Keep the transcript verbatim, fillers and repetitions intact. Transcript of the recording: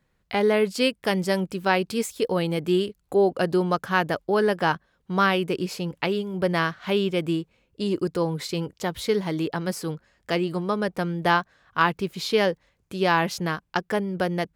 allergic ꯀꯟꯖꯪꯛꯇꯤꯚꯥꯏꯇꯤꯁꯀꯤ ꯑꯣꯏꯅꯗꯤ ꯀꯣꯛ ꯑꯗꯨ ꯃꯈꯥꯗ ꯑꯣꯜꯂꯒ ꯃꯥꯢꯗ ꯏꯁꯤꯡ ꯑꯌꯤꯡꯕꯅ ꯍꯩꯔꯗꯤ ꯏ ꯎꯇꯣꯡꯁꯤꯡ ꯆꯞꯁꯤꯜꯍꯜꯂꯤ ꯑꯃꯁꯨꯡ ꯀꯔꯤꯒꯨꯝꯕ ꯃꯇꯝꯗ ꯑꯥꯔꯇꯤꯐꯤꯁ꯭ꯌꯦꯜ ꯇꯤꯌꯥꯔꯁꯅ ꯑꯀꯟꯕ ꯅꯠ